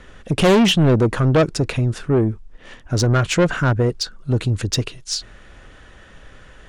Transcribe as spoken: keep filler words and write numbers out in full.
Occasionally the conductor came through, as a matter of habit, looking for tickets.